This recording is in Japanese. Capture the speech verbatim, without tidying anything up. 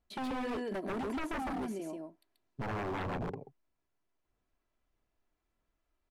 中、なんか乗り方なんですよ。なるほど、なるほど。